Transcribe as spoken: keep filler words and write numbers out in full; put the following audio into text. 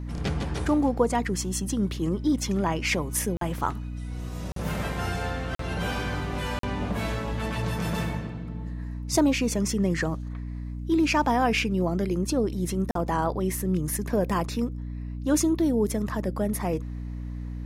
中国国家主席习近平疫情来首次外访。下面是详细内容。伊丽莎白二世女王的灵柩已经到达威斯敏斯特大厅，游行队伍将她的棺材